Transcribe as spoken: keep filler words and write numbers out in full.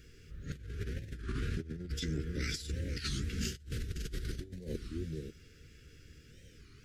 último passo ajuda. Uma, uma.